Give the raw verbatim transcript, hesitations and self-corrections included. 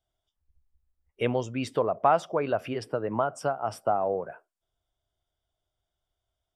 Hemos visto la Pascua y la fiesta de Matzah hasta ahora.